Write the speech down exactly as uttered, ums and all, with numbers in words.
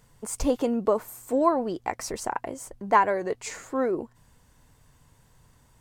taken before we exercise that are the true